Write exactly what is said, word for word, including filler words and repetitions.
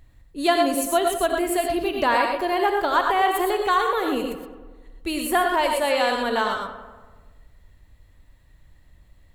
या miss world स्पर्धेसाठी मी diet करायला का तयार झाले काय माहीत. पिझ्झा खायचा यार मला.